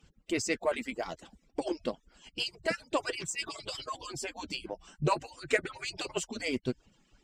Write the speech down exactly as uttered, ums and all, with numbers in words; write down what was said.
che si è qualificata. Punto. Intanto per il secondo anno consecutivo, dopo che abbiamo vinto lo scudetto.